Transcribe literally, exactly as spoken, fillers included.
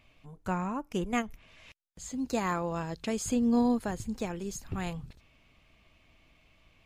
có kỹ năng. Xin chào uh, Tracy Ngô và xin chào Liz Hoàng.